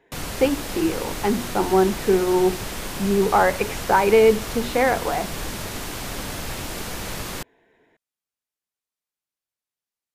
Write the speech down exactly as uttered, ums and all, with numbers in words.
safe to you and someone who you are excited to share it with.